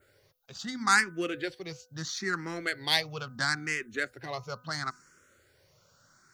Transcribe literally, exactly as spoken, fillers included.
She might would have, just for this, this sheer moment, might would have done it just to call herself playing.